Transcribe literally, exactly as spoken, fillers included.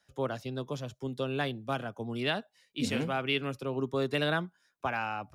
por haciendo cosas punto online barra comunidad y uh-huh. se os va a abrir nuestro grupo de Telegram para